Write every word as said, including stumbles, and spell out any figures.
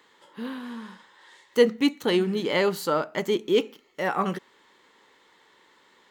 Den bitre ironi er jo så, at det ikke er Henri